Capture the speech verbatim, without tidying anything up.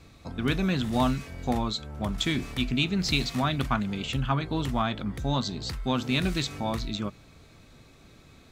The rhythm is one, pause, one, two. You can even see its wind up animation, how it goes wide and pauses. Towards the end of this pause is your